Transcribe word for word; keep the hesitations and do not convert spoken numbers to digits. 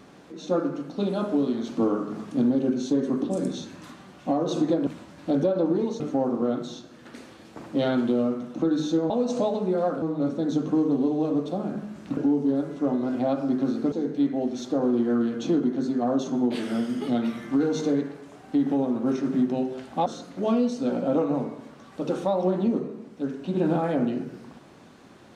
They started to clean up Williamsburg and made it a safer place. Ours began to, and then the real estate for rents, and uh, pretty soon, always follow the art, and things improved a little at a time. They move in from Manhattan because real estate people discover the area too, because the artists were moving in, and real estate people and richer people. Why is that? I don't know. But they're following you. They're keeping an eye on you.